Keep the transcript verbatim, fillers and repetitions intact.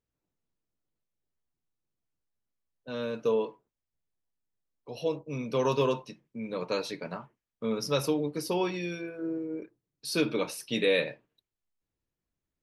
うーんと、こうほん、うん、ドロドロっていうのが正しいかな。うん、まあ、そう、僕そういうスープが好きで、